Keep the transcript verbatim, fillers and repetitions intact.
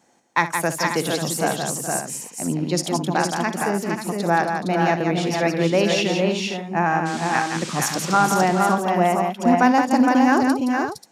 access to digital services. I mean, we just talked about taxes, we talked about many other issues, regulation, um, um, the cost of hardware and software. Have I left anybody out?